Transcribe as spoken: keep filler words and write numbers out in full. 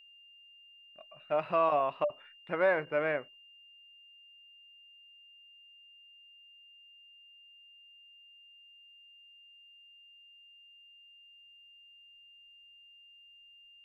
تمام تمام.